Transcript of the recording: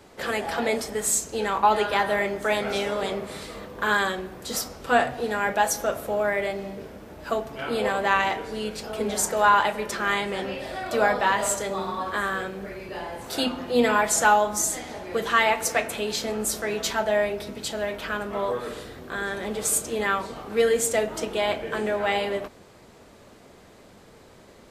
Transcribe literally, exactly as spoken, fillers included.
kind of come into this, you know, all together and brand new, and um, just put, you know, our best foot forward, and hope, you know, that we can just go out every time and do our best, and um, keep, you know, ourselves with high expectations for each other and keep each other accountable, um, and just, you know, really stoked to get underway with